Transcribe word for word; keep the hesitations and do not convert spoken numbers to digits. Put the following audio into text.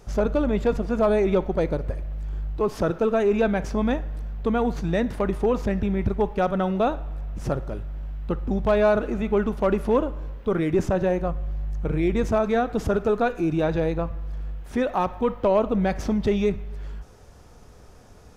Circle हमेशा सबसे ज़्यादा एरिया ऑक्यूपाई करता है, तो सर्कल का एरिया मैक्सिमम है, तो मैं उस लेंथ चौवालीस सेंटीमीटर को क्या बनाऊंगा, सर्कल। तो to pi are is equal to forty four, तो रेडियस आ जाएगा, रेडियस आ गया तो सर्कल का एरिया आ जाएगा। फिर आपको टॉर्क मैक्सिमम चाहिए,